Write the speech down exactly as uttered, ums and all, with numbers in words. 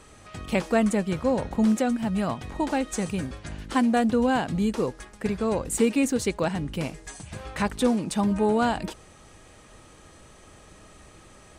객관적이고 공정하며 포괄적인 한반도와 미국 그리고 세계 소식과 함께 각종 정보와